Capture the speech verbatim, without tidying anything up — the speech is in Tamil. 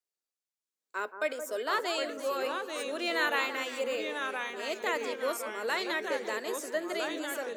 அப்படி சொல்லாதே சூரியநாராயண ஐயரே. நேதாஜி போஸ் மலாய் நாட்டில் தானே சுதந்திர இந்திய